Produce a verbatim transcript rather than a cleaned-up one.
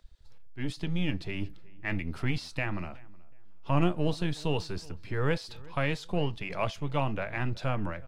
boost immunity, and increase stamina. Hana also sources the purest, highest quality ashwagandha and turmeric,